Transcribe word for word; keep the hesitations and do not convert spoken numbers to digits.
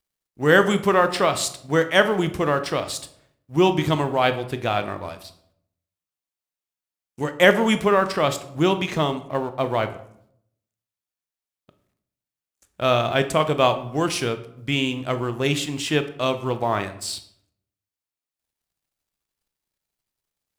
Wherever we put our trust, wherever we put our trust, will become a rival to God in our lives. Wherever we put our trust will become a, a rival. Uh, I talk about worship being a relationship of reliance.